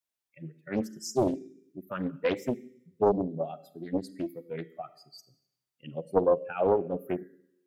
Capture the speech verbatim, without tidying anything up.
and returns to sleep, we find the basic building blocks for the M S P for thirty clock system. An ultra low power, low frequency